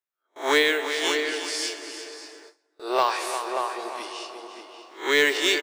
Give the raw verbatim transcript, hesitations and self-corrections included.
where his life will be, where he